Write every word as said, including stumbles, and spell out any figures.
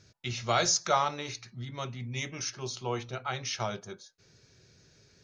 Ich weiß gar nicht, wie man die Nebelschlussleuchte einschaltet.